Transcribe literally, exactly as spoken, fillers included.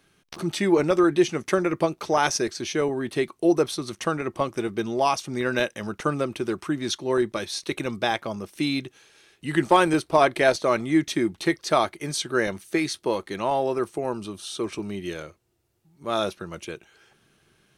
Welcome to another edition of Turn to Punk Classics, a show where we take old episodes of Turn to Punk that have been lost from the internet and return them to their previous glory by sticking them back on the feed. You can find this podcast on YouTube, TikTok, Instagram, Facebook, and all other forms of social media. Well, that's pretty much it.